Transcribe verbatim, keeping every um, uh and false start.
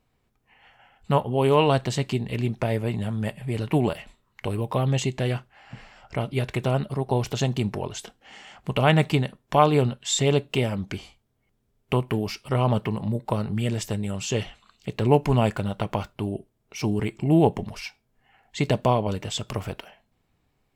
No voi olla, että sekin elinpäivinämme vielä tulee. Toivokaamme sitä ja jatketaan rukousta senkin puolesta. Mutta ainakin paljon selkeämpi totuus Raamatun mukaan mielestäni on se, että lopun aikana tapahtuu suuri luopumus. Sitä Paavali tässä profetoi.